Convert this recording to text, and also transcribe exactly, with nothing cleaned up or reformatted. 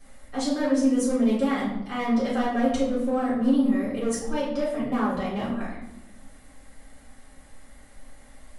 I shall never see this woman again, and if I liked her before meeting her, it is quite different now that I know her."